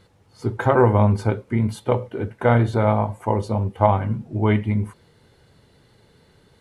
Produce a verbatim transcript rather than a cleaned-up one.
The caravans had been stopped at Geizar for some time, waiting for